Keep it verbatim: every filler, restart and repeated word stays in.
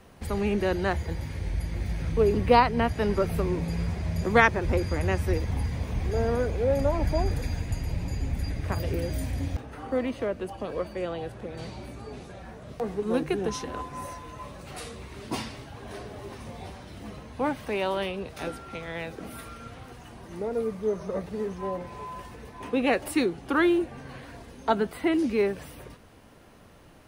So we ain't done nothing. We ain't got nothing but some wrapping paper, and that's it. Man, it ain't our fault. Kind of is. Pretty sure at this point we're failing as parents. Look at the shelves. We're failing as parents. None of the gifts our kids wanted. We got two, three of the ten gifts